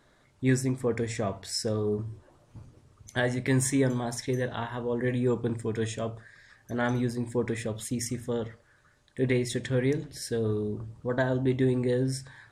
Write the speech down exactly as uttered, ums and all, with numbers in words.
using Photoshop. So as you can see on my screen that I have already opened Photoshop, and I'm using Photoshop C C for today's tutorial. So what I'll be doing is